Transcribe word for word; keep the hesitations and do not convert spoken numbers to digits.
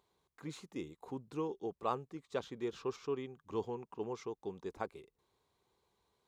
কৃষিতে ক্ষুদ্র ও প্রান্তিক চাষীদের শস্যঋণ গ্রহণ ক্রমশ কমতে থাকে